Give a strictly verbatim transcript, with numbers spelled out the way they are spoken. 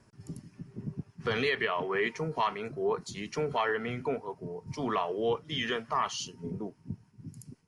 本列表为中华民国及中华人民共和国驻老挝历任大使名录。